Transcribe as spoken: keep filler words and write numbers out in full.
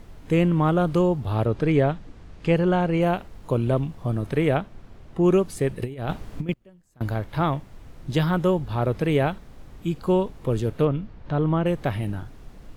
ᱛᱮᱱᱢᱟᱞᱟ ᱫᱚ ᱵᱷᱟᱨᱚᱛ ᱨᱮᱭᱟᱜ ᱠᱮᱨᱟᱞᱟ ᱨᱮᱭᱟᱜ ᱠᱳᱞᱞᱟᱢ ᱦᱚᱱᱚᱛ ᱨᱮᱭᱟᱜ ᱯᱩᱨᱩᱵ ᱥᱮᱫ ᱨᱮᱭᱟᱜ ᱢᱤᱫᱴᱟᱝ ᱥᱟᱸᱜᱷᱟᱨ ᱴᱷᱟᱣ ᱡᱟᱦᱟᱸ ᱫᱚ ᱵᱷᱟᱨᱚᱛ ᱨᱮᱭᱟᱜ ᱤᱠᱳ ᱯᱚᱨᱡᱚᱴᱚᱱ ᱛᱟᱞᱢᱟ ᱨᱮ ᱛᱟᱦᱮᱱᱟ ᱾